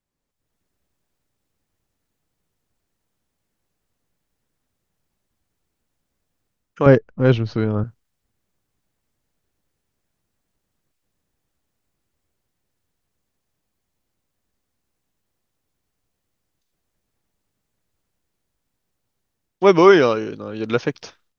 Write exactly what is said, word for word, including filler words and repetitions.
Ouais, ouais, je me souviens. Ouais. Ouais, bah oui, il y a, non, il y a de l'affect.